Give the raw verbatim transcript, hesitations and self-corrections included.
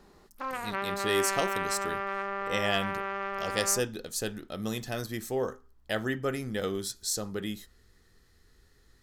in, in today's health industry. And like I said, I've said a million times before, everybody knows somebody